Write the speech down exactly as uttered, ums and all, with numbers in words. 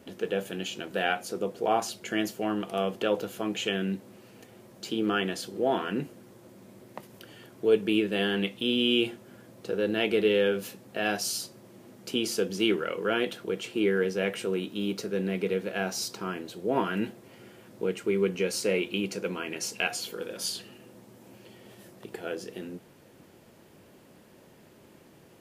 the definition of that. So the Laplace transform of delta function t minus one would be then e to the negative s t sub zero, right? Which here is actually e to the negative s times one, which we would just say e to the minus s for this. Because in